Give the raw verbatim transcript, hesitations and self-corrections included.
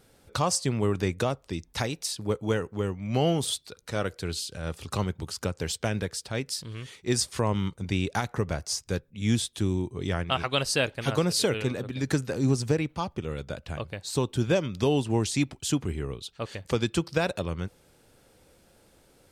costume where they got the tights, where where, where most characters uh, for comic books got their spandex tights, mm-hmm. is from the acrobats that used to يعني ah, حقون السيرك حقون السيرك because it was very popular at that time. Okay. So to them those were superheroes. Okay. So they took that element.